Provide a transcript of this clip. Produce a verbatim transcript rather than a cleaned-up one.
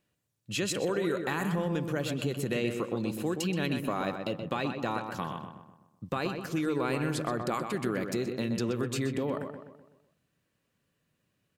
Just order your at-home impression kit today for only fourteen ninety-five at Byte dot com. Byte clear liners are doctor-directed and delivered to your door.